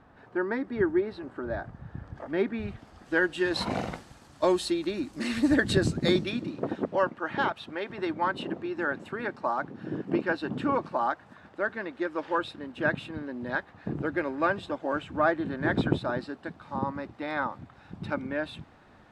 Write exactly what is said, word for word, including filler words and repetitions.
There may be a reason for that. Maybe they're just O C D, maybe they're just A D D, or perhaps maybe they want you to be there at three o'clock because at two o'clock they're going to give the horse an injection in the neck, they're going to lunge the horse, ride it and exercise it to calm it down, to miss